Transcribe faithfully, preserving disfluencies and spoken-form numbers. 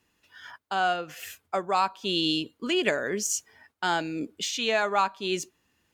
of Iraqi leaders, um, Shia Iraqis,